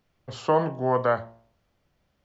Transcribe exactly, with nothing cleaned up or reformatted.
сон года